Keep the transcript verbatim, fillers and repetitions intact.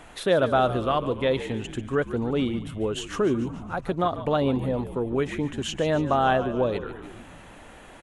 said about his obligations to Griffin Leeds was true, I could not blame him for wishing to stand by the waiter.